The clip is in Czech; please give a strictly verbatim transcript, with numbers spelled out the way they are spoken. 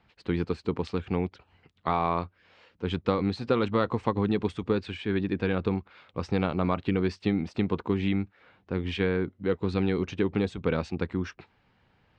stojí za to si to poslechnout. A takže ta, myslím, že ta léčba jako fakt hodně postupuje, což je vidět i tady na tom vlastně na, na Martinovi s tím, s tím podkožím, takže jako za mě určitě úplně super. Já jsem taky už